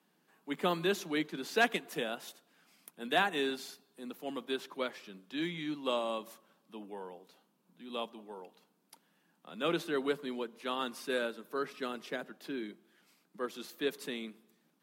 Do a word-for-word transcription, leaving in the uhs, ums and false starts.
We come this week to the second test, and that is in the form of this question: do you love the world? Do you love the world? Uh, notice there with me what John says in First John chapter two, verses fifteen